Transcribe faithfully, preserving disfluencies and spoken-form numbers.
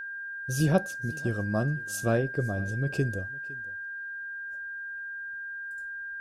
Sie hat mit ihrem Mann zwei gemeinsame Kinder.